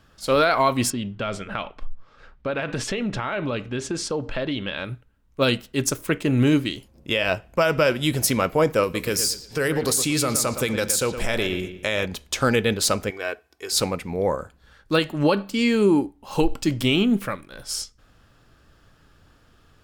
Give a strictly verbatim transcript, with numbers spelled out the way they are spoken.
So that obviously doesn't help. But at the same time, like, this is so petty, man. Like, it's a freaking movie. Yeah, but but you can see my point, though, because, because they're able to seize on something that's so petty and turn it into something that is so much more. Like, what do you hope to gain from this?